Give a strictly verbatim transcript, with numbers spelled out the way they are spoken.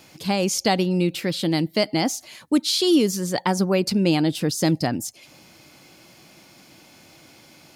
Kay studying nutrition and fitness, which she uses as a way to manage her symptoms.